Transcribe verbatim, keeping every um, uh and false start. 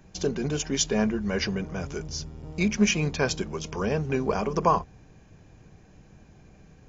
and industry standard measurement methods. Each machine tested was brand new out of the box.